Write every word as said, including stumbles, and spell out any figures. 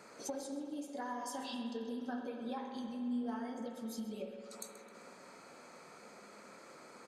Fue suministrada a sargentos de infantería y de unidades de fusileros.